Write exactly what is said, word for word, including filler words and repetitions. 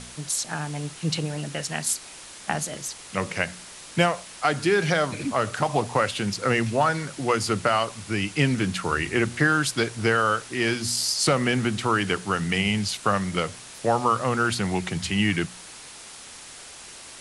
um, and continuing the business as is. Okay. Now, I did have a couple of questions. I mean, one was about the inventory. It appears that there is some inventory that remains from the former owners and will continue to